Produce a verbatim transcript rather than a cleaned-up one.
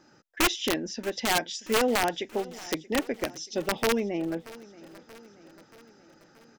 Christians have attached theological significance to the holy name of